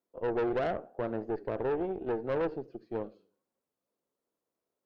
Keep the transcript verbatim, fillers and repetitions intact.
Ho veurà quan es descarregui les noves instruccions.